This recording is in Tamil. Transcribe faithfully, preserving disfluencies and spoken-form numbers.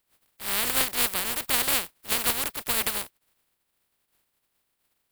செல்வந்தி வந்துட்டாலே எங்க ஊருக்கு போயிடுவோம்.